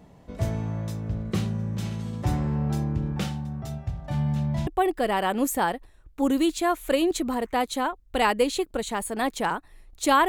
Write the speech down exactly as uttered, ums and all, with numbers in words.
पण करारानुसार पूर्वीच्या फ्रेंच भारताच्या प्रादेशिक प्रशासनाच्या चार